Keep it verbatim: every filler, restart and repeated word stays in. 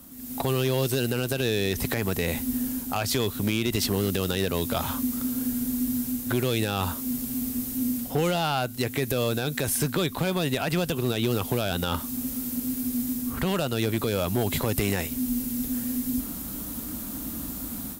この用ならざる世界まで足を踏み入れてしまうのではないだろうか。グロいな。ホラーやけど、なんかすごいこれまでに味わったことないようなホラーやな。フローラの呼び声はもう聞こえていない。